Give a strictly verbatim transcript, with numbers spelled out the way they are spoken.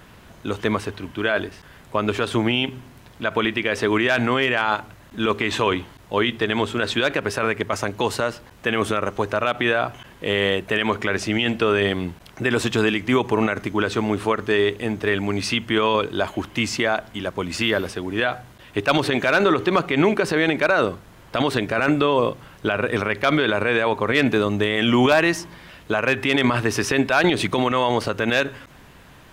los temas estructurales. Cuando yo asumí, la política de seguridad no era lo que es hoy. Hoy tenemos una ciudad que, a pesar de que pasan cosas, tenemos una respuesta rápida, eh, tenemos esclarecimiento de, de los hechos delictivos por una articulación muy fuerte entre el municipio, la justicia y la policía, la seguridad. Estamos encarando los temas que nunca se habían encarado. Estamos encarando la, el recambio de la red de agua corriente, donde en lugares la red tiene más de sesenta años y cómo no vamos a tener